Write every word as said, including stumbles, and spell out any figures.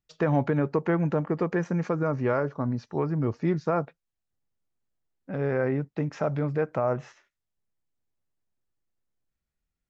interrompendo, eu tô perguntando porque eu tô pensando em fazer uma viagem com a minha esposa e meu filho, sabe? É, aí eu tenho que saber uns detalhes.